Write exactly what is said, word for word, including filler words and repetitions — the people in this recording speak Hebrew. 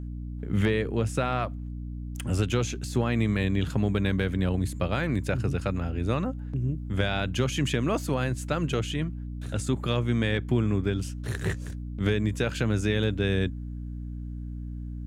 והוא עשה, אז הג'וש סוויינים נלחמו ביניהם באבן יער ומספריים, ניצח איזה אחד מהאריזונה, והג'ושים שהם לא סוויין, סתם ג'ושים, עשו קרב עם פול נודלס, וניצח שם איזה ילד